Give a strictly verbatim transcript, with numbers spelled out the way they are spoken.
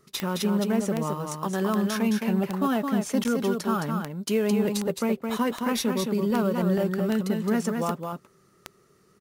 Charging the reservoirs on a long train can require considerable time, during which the brake pipe pressure will be lower than locomotive reservoir.